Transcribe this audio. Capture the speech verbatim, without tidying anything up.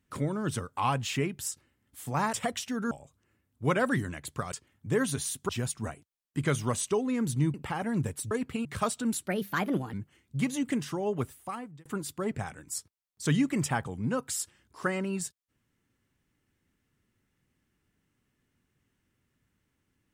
Corners or odd shapes? Flat, textured, or all. Whatever your next project, there's a spray just right. Because Rust-Oleum's new pattern that's spray paint custom spray five in one gives you control with five different spray patterns. So you can tackle nooks, crannies,